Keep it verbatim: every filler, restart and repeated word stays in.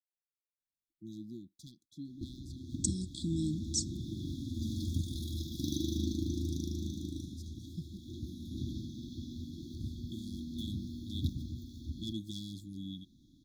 There you go. Top two guys. Document. Other guys where you